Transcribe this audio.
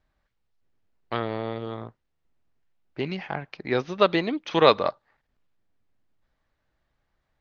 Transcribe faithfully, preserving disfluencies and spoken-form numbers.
Ee, beni herkes yazı da benim, tura da.